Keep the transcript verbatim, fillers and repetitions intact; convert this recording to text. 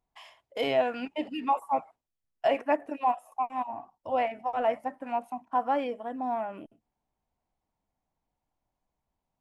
Et euh, mais vraiment sans, exactement sans, ouais, voilà, exactement, son travail est vraiment, euh,